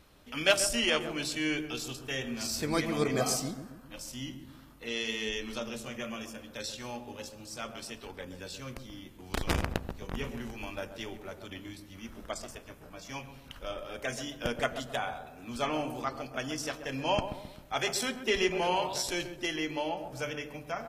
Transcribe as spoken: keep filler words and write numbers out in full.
Merci à vous, monsieur Sosten. C'est moi qui vous remercie. Merci. Et nous adressons également les salutations aux responsables de cette organisation qui, vous ont, qui ont bien voulu vous mandater au plateau de News T V pour passer cette information euh, quasi euh, capitale. Nous allons vous raccompagner certainement avec cet élément, cet élément. Vous avez des contacts?